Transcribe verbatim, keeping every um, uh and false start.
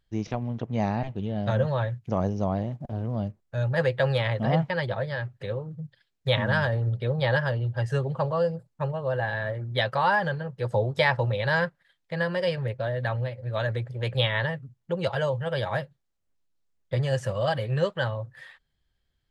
gì trong trong nhà ấy, kiểu như là Ờ đúng rồi. giỏi giỏi ấy. Ờ, đúng rồi. Ờ, mấy việc trong nhà thì thấy Đó. khá là giỏi nha, kiểu Ừ. nhà nó hồi, kiểu nhà nó hồi, hồi xưa cũng không có không có gọi là giàu có á, nên nó kiểu phụ cha phụ mẹ nó, cái nó mấy cái việc gọi là đồng gọi là việc việc nhà nó đúng giỏi luôn, rất là giỏi, kiểu như sửa điện nước nào